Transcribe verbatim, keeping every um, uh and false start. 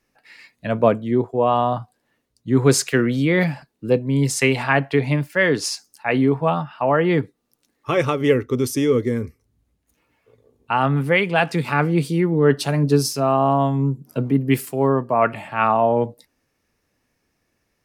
and about Yuhua. Yuhua's career. Let me say hi to him first. Hi, Yuhua. How are you? Hi, Javier. Good to see you again. I'm very glad to have you here. We were chatting just um, a bit before about how